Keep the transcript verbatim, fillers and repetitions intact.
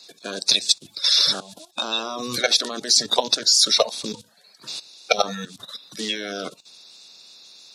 äh, driften. Genau. Ähm, Vielleicht um ein bisschen Kontext zu schaffen. Ähm, wir